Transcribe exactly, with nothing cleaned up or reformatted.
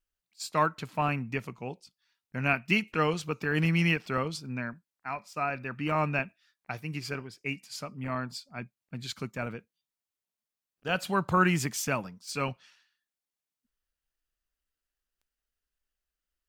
start to find difficult. They're not deep throws, but they're intermediate throws, and they're outside. They're beyond that. I think he said it was eight to something yards. I, I just clicked out of it. That's where Purdy's excelling. So